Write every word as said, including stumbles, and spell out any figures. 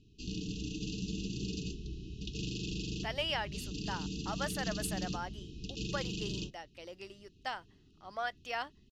ತಲೆಯಾಡಿಸುತ್ತಾ ಅವಸರವಸರವಾಗಿ ಉಪ್ಪರಿಗೆಯಿಂದ ಕೆಳಗಿಳಿಯುತ್ತಾ, ಅಮಾತ್ಯ